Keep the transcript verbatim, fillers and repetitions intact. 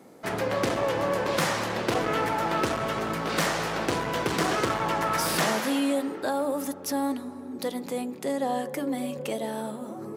Saw the end of the tunnel, didn't think that I could make it out.